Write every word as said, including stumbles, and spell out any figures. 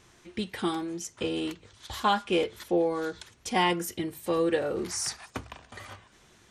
becomes a pocket for tags and photos.